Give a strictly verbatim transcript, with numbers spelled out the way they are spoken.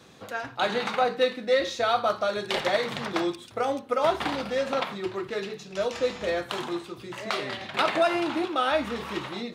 Tá. A gente vai ter que deixar a batalha de dez minutos para um próximo desafio, porque a gente não tem peças o suficiente. É. Apoiem demais esse vídeo.